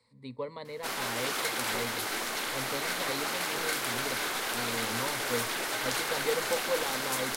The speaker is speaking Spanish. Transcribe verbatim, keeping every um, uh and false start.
de igual manera para él que para ella. Entonces ahí es donde uno dice, mira, eh, no, pues hay que cambiar un poco la, la